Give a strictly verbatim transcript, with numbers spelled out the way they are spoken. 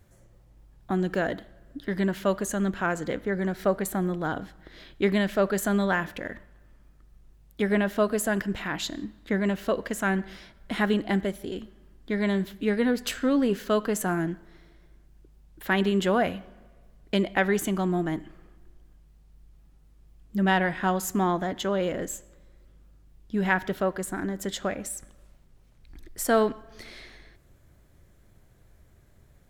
on the good. You're going to focus on the positive. You're going to focus on the love. You're going to focus on the laughter. You're going to focus on compassion. You're going to focus on having empathy. You're going to you're going to truly focus on finding joy in every single moment. No matter how small that joy is, you have to focus on it. It's a choice. So